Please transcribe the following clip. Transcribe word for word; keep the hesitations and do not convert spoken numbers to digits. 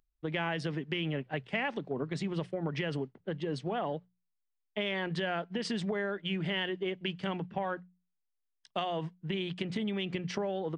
the guise of it being a, a Catholic order, because he was a former Jesuit as well. And uh, this is where you had it, it become a part of the continuing control of the